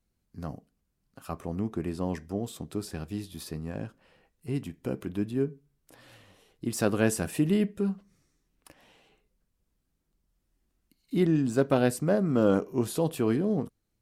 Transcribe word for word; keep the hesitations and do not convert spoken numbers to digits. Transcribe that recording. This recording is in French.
Non, rappelons-nous que les anges bons sont au service du Seigneur et du peuple de Dieu. Ils s'adressent à Philippe. Ils apparaissent même au centurion